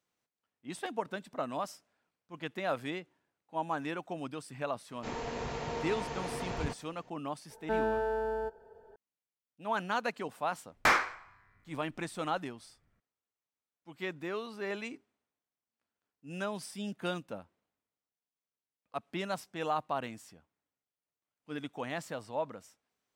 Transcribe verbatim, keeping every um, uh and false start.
Isso é importante para nós, porque tem a ver com a maneira como Deus se relaciona. Deus não se impressiona com o nosso exterior. Não há nada que eu faça que vai impressionar Deus. Porque Deus, ele não se encanta apenas pela aparência. Quando ele conhece as obras,